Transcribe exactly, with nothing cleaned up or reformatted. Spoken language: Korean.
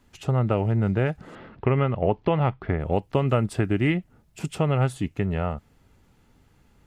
추천한다고 했는데 그러면 어떤 학회, 어떤 단체들이 추천을 할 수 있겠냐?